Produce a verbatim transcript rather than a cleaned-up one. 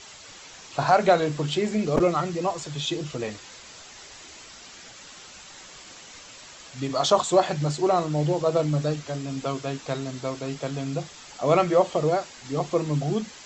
فهرجع للبورشيزنج اقول له انا عندي نقص في الشيء الفلاني. بيبقى شخص واحد مسؤول عن الموضوع بدل ما ده يتكلم ده وده يتكلم ده وده يتكلم ده. اولا بيوفر وقت، بيوفر مجهود،